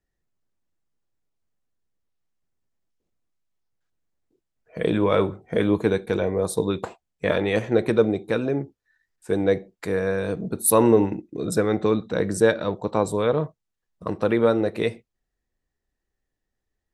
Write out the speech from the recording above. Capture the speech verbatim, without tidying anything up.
حلو أوي، حلو كده الكلام يا صديقي. يعني احنا كده بنتكلم في انك آه، بتصمم زي ما انت قلت اجزاء او قطع صغيرة، عن طريق بقى انك ايه.